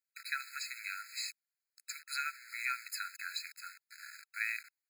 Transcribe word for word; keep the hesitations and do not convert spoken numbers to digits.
Kağıt başım gelmiş. Çok güzel büyüyen bir trend gerçekten. Ve